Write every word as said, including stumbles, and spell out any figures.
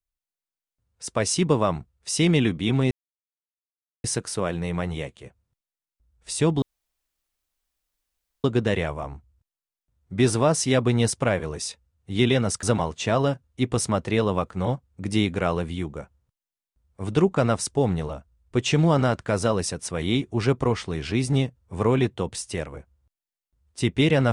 Спасибо вам, всеми любимые сексуальные маньяки. Все благодаря вам. Без вас я бы не справилась. Елена замолчала и посмотрела в окно, где играла вьюга. Вдруг она вспомнила, почему она отказалась от своей уже прошлой жизни в роли топ-стервы. Теперь она